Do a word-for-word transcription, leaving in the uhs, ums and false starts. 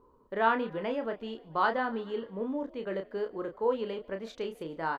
ராணி வினயவதி பாதாமியில் மும்மூர்த்திகளுக்கு ஒரு கோயிலை பிரதிஷ்டை செய்தார்.